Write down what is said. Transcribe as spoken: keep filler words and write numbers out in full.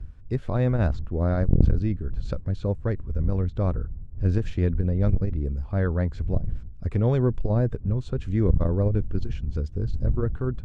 If I am asked why I was as eager to set myself right with a miller's daughter, as if she had been a young lady in the higher ranks of life, I can only reply that no such view of our relative positions as this ever occurred to